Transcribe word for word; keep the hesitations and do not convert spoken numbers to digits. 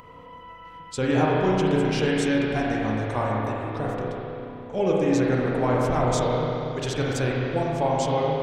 So you have a bunch of different shapes here depending on the kind that you crafted. All of these are going to require flower soil, which is going to take one farm soil,